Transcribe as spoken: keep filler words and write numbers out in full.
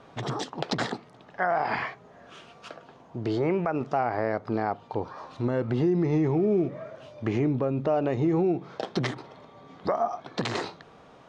भीम बनता है अपने आप को, मैं भीम ही हूँ, भीम बनता नहीं हूँ।